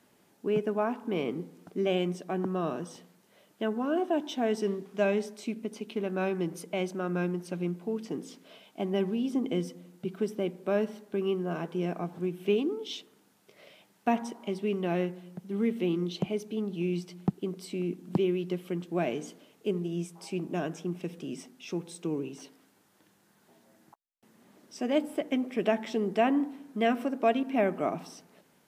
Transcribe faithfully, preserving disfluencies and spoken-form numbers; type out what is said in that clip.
where the white man lands on Mars. Now, why have I chosen those two particular moments as my moments of importance? And the reason is because they both bring in the idea of revenge. But as we know, the revenge has been used in two very different ways in these two nineteen fifties short stories. So that's the introduction done. Now for the body paragraphs.